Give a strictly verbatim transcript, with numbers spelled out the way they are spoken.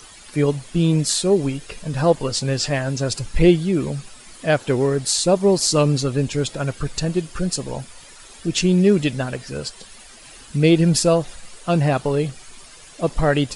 feel being so weak and helpless in his hands as to pay you, afterwards, several sums of interest on a pretended principal, which he knew did not exist, made himself, unhappily, a party to